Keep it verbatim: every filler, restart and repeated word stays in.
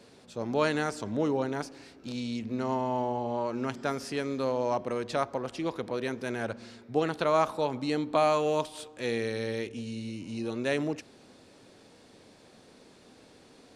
Son buenas, son muy buenas y no, no están siendo aprovechadas por los chicos que podrían tener buenos trabajos, bien pagos eh, y, y donde hay mucho...